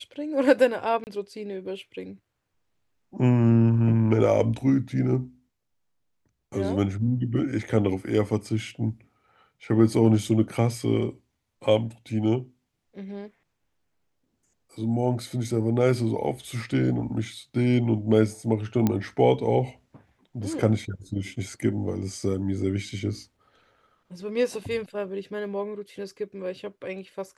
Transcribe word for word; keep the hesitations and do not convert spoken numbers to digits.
springen oder deine Abendroutine überspringen? Mm, Meine Abendroutine. Also Ja? wenn ich müde bin, ich kann darauf eher verzichten. Ich habe jetzt auch nicht so eine krasse Abendroutine. Mhm. Also morgens finde ich es einfach nice, also aufzustehen und mich zu dehnen und meistens mache ich dann meinen Sport auch. Und das kann Hm. ich jetzt nicht, nicht skippen, weil es äh, mir sehr wichtig ist. Also bei mir ist auf jeden Fall, würde ich meine Morgenroutine skippen, weil ich habe eigentlich fast